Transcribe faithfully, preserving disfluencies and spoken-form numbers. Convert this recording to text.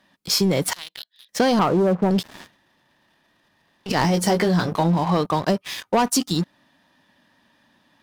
新的菜梗，所以吼伊个先甲迄菜梗行讲吼好讲，诶、欸，我即期